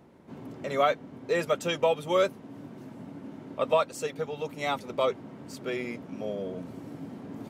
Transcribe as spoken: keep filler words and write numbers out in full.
Anyway, there's my two bobs worth. I'd like to see people looking after the boat speed more.